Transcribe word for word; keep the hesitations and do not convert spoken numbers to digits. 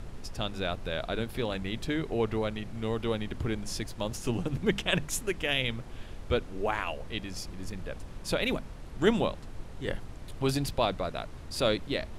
There's tons out there. I don't feel I need to, or do I need, nor do I need to put in the six months to learn the mechanics of the game. But wow, it is it is in depth. So anyway, RimWorld, yeah, was inspired by that. So yeah,